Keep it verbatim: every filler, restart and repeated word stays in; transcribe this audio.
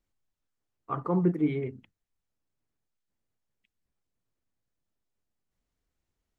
ارقام بدريات.